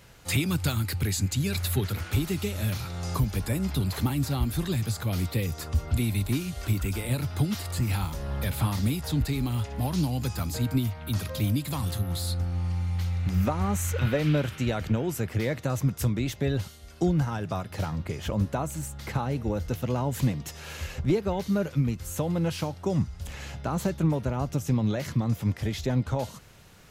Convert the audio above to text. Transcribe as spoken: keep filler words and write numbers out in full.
Thementag präsentiert von der P D G R. Kompetent und gemeinsam für Lebensqualität. w w w punkt p d g r punkt c h. Erfahr mehr zum Thema morgen Abend am sieben Uhr in der Klinik Waldhaus. Was, wenn man Diagnose kriegt, dass man zum Beispiel unheilbar krank ist und dass es keinen guten Verlauf nimmt? Wie geht man mit so einem Schock um? Das hat der Moderator Simon Lechmann vom Christian Koch